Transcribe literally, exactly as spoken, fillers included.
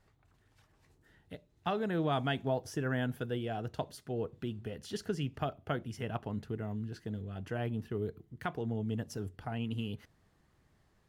I'm going to uh, make Walt sit around for the uh, the Top Sport big bets, just because he po- poked his head up on Twitter. I'm just going to uh, drag him through a couple of more minutes of pain here.